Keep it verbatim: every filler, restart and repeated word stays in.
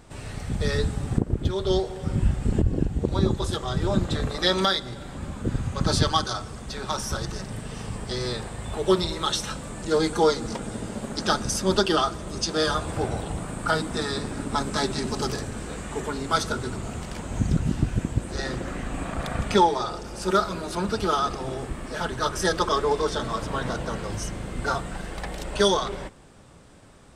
えー、ちょうど思い起こせばよんじゅうにねんまえに私はまだじゅうはっさいで、えー、ここにいました。代々木公園にいたんです。その時は日米安保法改定反対ということでここにいましたけども、えー、今日はそれはもうその時はあのやはり学生とか労働者の集まりだったんですが、今日は